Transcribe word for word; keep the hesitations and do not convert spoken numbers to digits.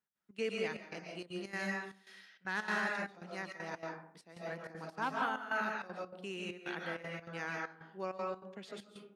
game ya, end game-nya. Nah, contohnya kayak misalnya Berantem Sama-Sama atau mungkin ada yang punya World versus